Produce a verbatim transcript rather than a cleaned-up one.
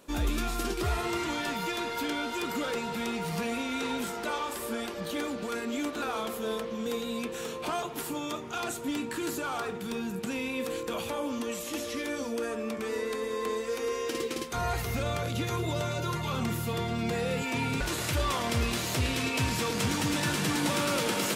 I used to run with you through the great big leaves, laugh at you when you laugh at me, hope for us because I believe the home was just you and me. I thought you were the one for me.